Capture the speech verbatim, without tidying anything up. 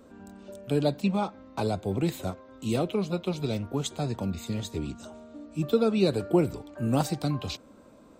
relativa a la pobreza y a otros datos de la encuesta de condiciones de vida. Y todavía recuerdo, no hace tantos